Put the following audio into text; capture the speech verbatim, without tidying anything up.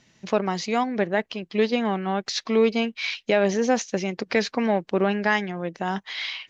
información, ¿verdad? Que incluyen o no excluyen y a veces hasta siento que es como puro engaño, ¿verdad?